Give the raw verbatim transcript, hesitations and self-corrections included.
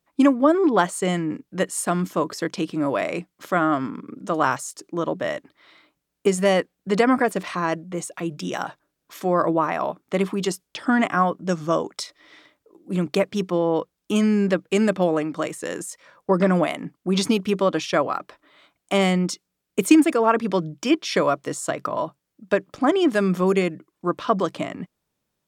You know, one lesson that some folks are taking away from the last little bit is that the Democrats have had this idea for a while that if we just turn out the vote, you know, get people in the in the polling places, we're going to win. We just need people to show up. And it seems like a lot of people did show up this cycle, but plenty of them voted Republican.